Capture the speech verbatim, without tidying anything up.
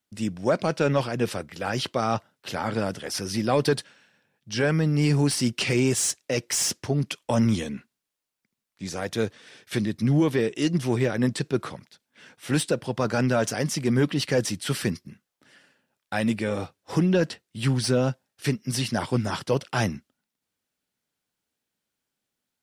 Deep Web hat dann noch eine vergleichbar klare Adresse. Sie lautet germany hussicase x punkt onion. Die Seite findet nur, wer irgendwoher einen Tipp bekommt. Flüsterpropaganda als einzige Möglichkeit, sie zu finden. Einige hundert User finden sich nach und nach dort ein.